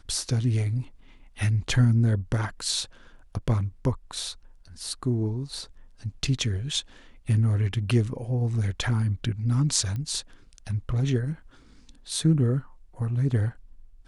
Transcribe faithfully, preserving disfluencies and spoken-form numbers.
studying and turn their backs upon books and schools and teachers in order to give all their time to nonsense and pleasure, sooner or later